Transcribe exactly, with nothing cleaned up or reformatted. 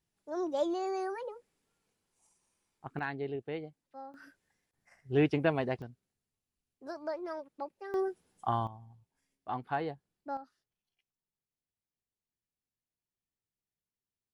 Không vậy lư lư mới đúng. Ở cái nào vậy lư pé vậy? Ờ. Lư chân ta mày đặt lên. Lư bên nó bột trắng. Ờ. Bạn thấy vậy? Bò.